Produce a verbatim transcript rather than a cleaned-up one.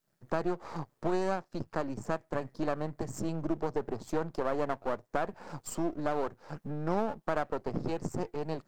pueda fiscalizar tranquilamente sin grupos de presión que vayan a coartar su labor, no para protegerse en el